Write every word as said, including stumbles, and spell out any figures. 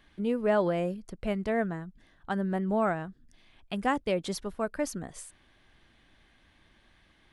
new railway to Panderma on the Marmora and got there just before Christmas.